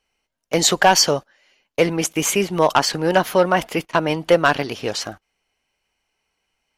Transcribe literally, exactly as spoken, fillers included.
En su caso, el misticismo asumió una forma estrictamente más religiosa.